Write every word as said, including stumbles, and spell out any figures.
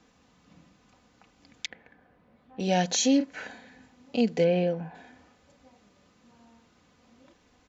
Я Чип и Дейл.